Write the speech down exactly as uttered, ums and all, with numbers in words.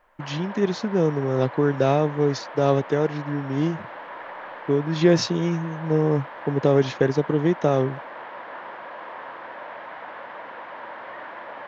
o dia inteiro estudando, mano. Acordava, estudava até a hora de dormir. Todos os dias assim, no, como eu tava de férias, aproveitava.